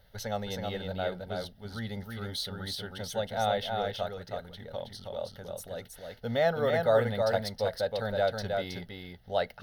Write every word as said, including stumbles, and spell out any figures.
focusing on the Aeneid, and then I was, was reading through some research, and it's like, ah, I should really talk about the other two poems as well, because it's like, the man wrote a gardening textbook that turned out to be, like,